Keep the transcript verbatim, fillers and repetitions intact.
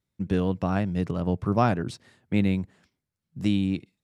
billed by mid-level providers, meaning the